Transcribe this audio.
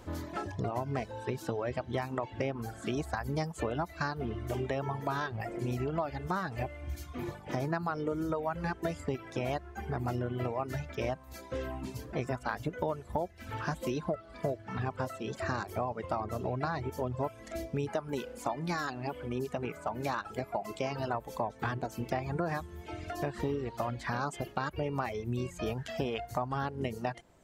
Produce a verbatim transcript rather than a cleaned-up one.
ล้อแม็กสวยๆกับยางดอกเต็มสีสันยังสวยรอบคันเดิมๆบางๆอาจจะมีริ้วรอยกันบ้างครับใช้น้ำมันล้วนๆครับไม่เคยแก๊สน้ำมันล้วนๆไม่แก๊สเอกสารชุดโอนครบภาษีหกหกนะครับภาษีขาดก็ไปต่อตอนโอนได้ชุดโอนครบมีตำหนิสองอย่างนะครับอันนี้มีตำหนิสองอย่างเจ้าของแจ้งให้เราประกอบการตัดสินใจกันด้วยครับก็คือตอนเช้าสตาร์ทใหม่ๆมีเสียงเคกประมาณหนึ่งนาที